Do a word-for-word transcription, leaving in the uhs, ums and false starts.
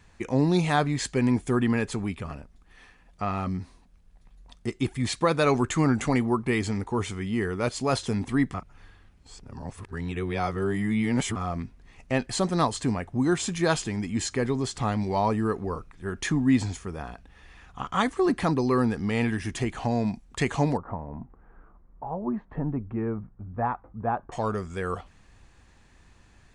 We only have you spending thirty minutes a week on it. Um, if you spread that over two hundred twenty work days in the course of a year, that's less than three. Um, and something else too, Mike. We're suggesting that you schedule this time while you're at work. There are two reasons for that. I've really come to learn that managers who take home take homework home always tend to give that that part of their